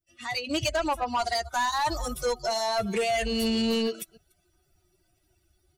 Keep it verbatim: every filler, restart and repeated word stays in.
Hari ini kita mau pemotretan untuk uh, brand